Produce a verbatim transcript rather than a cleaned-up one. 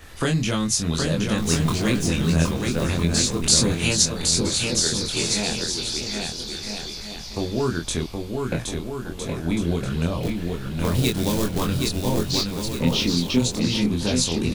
Friend Johnson was Friend evidently Johnson greatly nettled at having slipped so handsomely so handsome as we had. A word or two, a word or two, a word or two, we wouldn't know, we wouldn't know. For he had lowered one of his boats, and she was just entering the vessel.